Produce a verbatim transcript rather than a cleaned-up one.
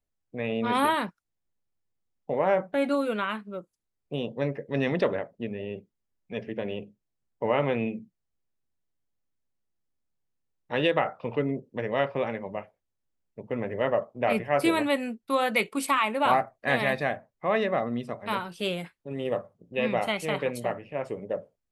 ใน อ่ Netflix าผมว่าไปดูอยู่นะแบบนี่มันมันยังไม่จบเลยครับอยู่ใน Netflix ตอนนี้ผมว่ามันอาเย่บะของคุณหมายถึงว่าคนละอันกับผมปะของคุณหมายถึงว่าแบบดาไอ้บพิฆาตอสูรปะ ที่มันเป็นตัวเด็กผู้ชายหรืออ๋อเปล่าใช่ไหมอ่าใช่ใช่เพราะว่ายายบาปมันมีสองอันเนาะอ่าโอเคมันมีแบบยายบาปอ่าอืมใช่ที่มันเป็นใช่ค่ะใช่ดาบพิฆาตอสูรกับ